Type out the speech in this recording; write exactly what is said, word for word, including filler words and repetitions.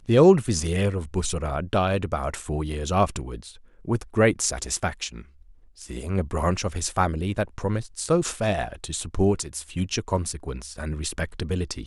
The old vizier of Bussorah died about four years afterwards, with great satisfaction, seeing a branch of his family that promised so fair to support its future consequence and respectability.